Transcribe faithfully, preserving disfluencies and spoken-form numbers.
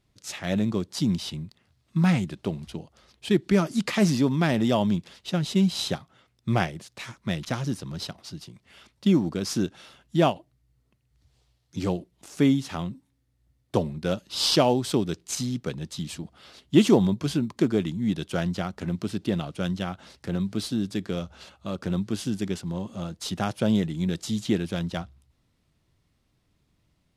才能够进行卖的动作。所以不要一开始就卖的要命，像先想买他买家是怎么想事情。第五个是要有非常懂得销售的基本的技术。也许我们不是各个领域的专家，可能不是电脑专家，可能不是这个呃，可能不是这个什么呃其他专业领域的机械的专家，